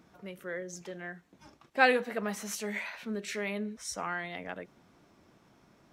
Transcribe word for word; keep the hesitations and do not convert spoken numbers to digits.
me for his dinner. Gotta go pick up my sister from the train. Sorry, I gotta